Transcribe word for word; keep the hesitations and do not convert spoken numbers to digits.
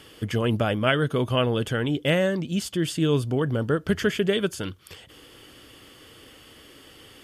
We're joined by Myrick O'Connell attorney and Easter Seals board member Patricia Davidson.